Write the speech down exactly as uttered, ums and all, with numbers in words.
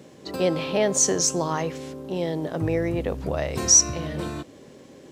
enhances life in a myriad of ways. And